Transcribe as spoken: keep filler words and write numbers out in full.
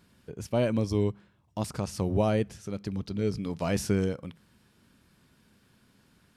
es war ja immer so, Oscars so white, so nach dem Motto, ne, sind nur Weiße und